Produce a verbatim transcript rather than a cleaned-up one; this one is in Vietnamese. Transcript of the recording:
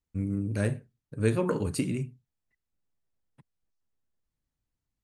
Ừ, đấy với góc độ của chị đi.